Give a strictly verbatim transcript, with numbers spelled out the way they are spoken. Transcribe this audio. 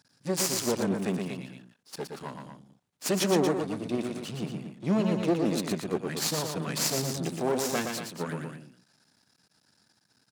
This is what I'm thinking, said Paul. Since you are working every day for the king, you and your gillies could put myself and my sons into four sacks of grain.